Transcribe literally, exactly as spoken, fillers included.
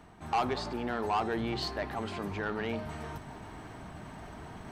Augustiner lager yeast that comes from Germany.